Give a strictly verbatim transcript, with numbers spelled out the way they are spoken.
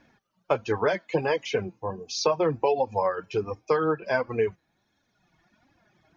A direct connection from Southern Boulevard to the Third Avenue